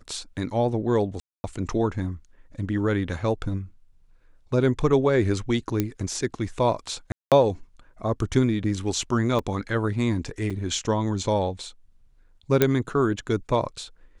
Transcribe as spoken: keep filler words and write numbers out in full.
and all the world will soften toward him and be ready to help him. Let him put away his weakly and sickly thoughts, and oh, opportunities will spring up on every hand to aid his strong resolves. Let him encourage good thoughts,